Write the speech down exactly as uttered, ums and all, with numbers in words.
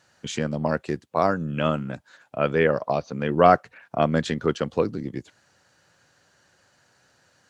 machine on the market, bar none. Uh, they are awesome. They rock. Uh, mention Coach Unplugged. They'll give you three.